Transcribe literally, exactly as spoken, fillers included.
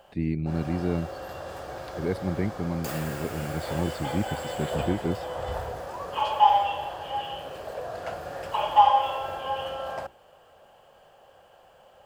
Die Mona Lisa also erst man denkt, wenn man im im Restaurant das so sieht, dass das vielleicht 'n Bild ist.